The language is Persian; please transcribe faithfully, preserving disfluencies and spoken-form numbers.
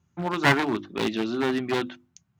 ما رو زده بود و اجازه دادیم بیاد